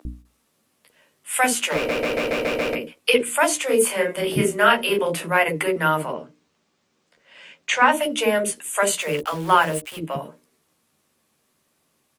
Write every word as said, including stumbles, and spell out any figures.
Frustrated. It frustrates him that he is not able to write a good novel. Traffic jams frustrate a lot of people.